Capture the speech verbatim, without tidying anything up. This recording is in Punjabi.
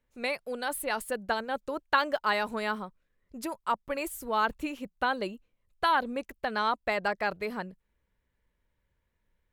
ਮੈਂ ਉਨ੍ਹਾਂ ਸਿਆਸਤਦਾਨਾਂ ਤੋਂ ਤੰਗ ਆਇਆ ਹੋਇਆ ਹਾਂ ਜੋ ਆਪਣੇ ਸੁਆਰਥੀ ਹਿੱਤਾਂ ਲਈ ਧਾਰਮਿਕ ਤਣਾਅ ਪੈਦਾ ਕਰਦੇ ਹਨ।